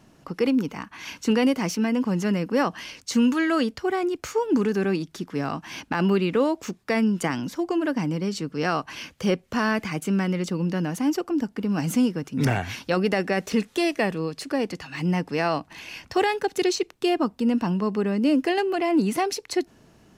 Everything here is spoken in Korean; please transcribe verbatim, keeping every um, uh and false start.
끓입니다. 중간에 다시마는 건져내고요. 중불로 이 토란이 푹 무르도록 익히고요. 마무리로 국간장, 소금으로 간을 해주고요. 대파, 다진 마늘을 조금 더 넣어서 한 소끔 더 끓이면 완성이거든요. 네. 여기다가 들깨가루 추가해도 더 맛나고요. 토란 껍질을 쉽게 벗기는 방법으로는 끓는 물 한 이삼십 초